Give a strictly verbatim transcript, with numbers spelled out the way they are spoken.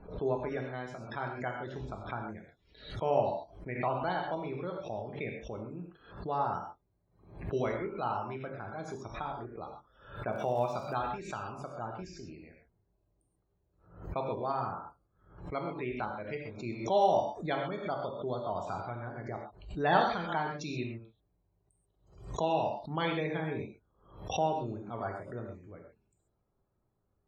ตัวไปยังงานสำคัญการประชุมสำคัญเนี่ยก็ในตอนแรกก็มีเรื่องของเหตุผลว่าป่วยหรือเปล่ามีปัญหาด้านสุขภาพหรือเปล่าแต่พอสัปดาห์ที่สามสัปดาห์ที่สี่เนี่ยปรากฏว่ารัฐมนตรีต่างประเทศของจีนก็ยังไม่ปรากฏตัวต่อสาธารณะนะครับแล้วทางการจีนก็ไม่ได้ให้ข้อมูลอะไรกับเรื่องนี้ด้วย